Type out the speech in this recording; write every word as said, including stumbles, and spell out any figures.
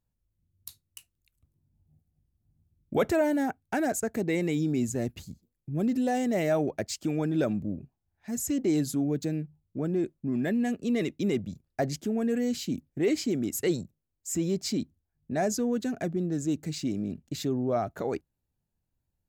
Wata rana ana tsaka da yanayi mai zafi, wani dila yana yawo a cikin wani lambu, har sai da ya zo wajen wani nunannen inabi a jikin wani reshe, reshe mai tsayi, sai ya ce, na zo wajen abin da zai kashe min ƙishirwa kawai.